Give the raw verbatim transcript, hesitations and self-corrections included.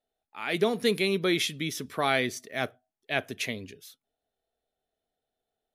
I don't think anybody should be surprised at, at the changes.